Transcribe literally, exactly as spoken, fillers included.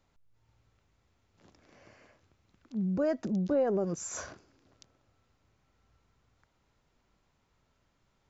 Bad Balance.